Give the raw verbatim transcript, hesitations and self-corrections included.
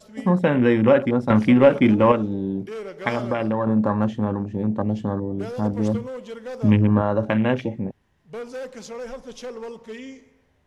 مثلا زي دلوقتي، مثلا في دلوقتي اللي هو الحاجات بقى اللي هو الانترناشونال ومش الانترناشونال والحاجات دي، مش ما دخلناش احنا.